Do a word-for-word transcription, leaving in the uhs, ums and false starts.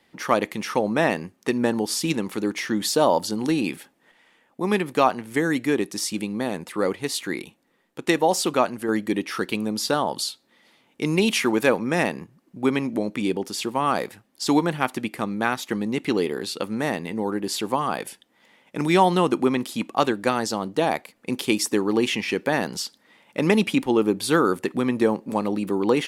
try to control men, then men will see them for their true selves and leave. Women have gotten very good at deceiving men throughout history, but they've also gotten very good at tricking themselves. In nature, without men, women won't be able to survive, so women have to become master manipulators of men in order to survive. And we all know that women keep other guys on deck in case their relationship ends, and many people have observed that women don't want to leave a relationship